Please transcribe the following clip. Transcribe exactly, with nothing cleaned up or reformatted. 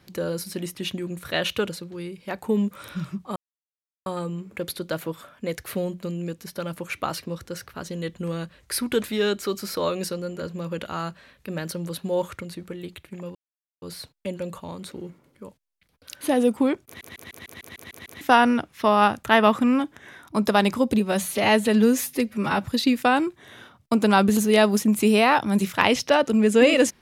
der sozialistischen Jugend Freistadt, also wo ich herkomme. Mhm. Ähm, ich habe es dort einfach nett gefunden und mir hat das dann einfach Spaß gemacht, dass quasi nicht nur gesudert wird sozusagen, sondern dass man halt auch gemeinsam was macht und sich überlegt, wie man was ändern kann. So, ja. Sehr, sehr cool. Wir waren vor drei Wochen und da war eine Gruppe, die war sehr, sehr lustig beim Après-Skifahren. Und dann war ein bisschen so, ja, wo sind sie her? Und waren sie Freistadt? Und wir so, hey, das